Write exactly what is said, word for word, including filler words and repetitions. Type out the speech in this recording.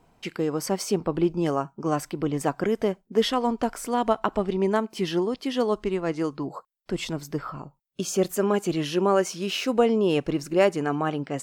Чика его совсем побледнела, глазки были закрыты, дышал он так слабо, а по временам тяжело-тяжело переводил дух, точно вздыхал. И сердце матери сжималось еще больнее при взгляде на маленькое